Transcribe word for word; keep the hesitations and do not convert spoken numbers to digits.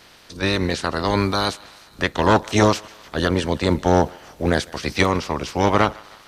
de mesas redondas, de coloquios, hay al mismo tiempo una exposición sobre su obra.